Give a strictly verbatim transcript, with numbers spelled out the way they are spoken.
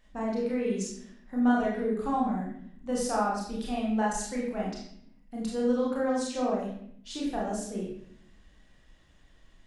By degrees her mother grew calmer, the sobs became less frequent, and to the little girl's joy she fell asleep.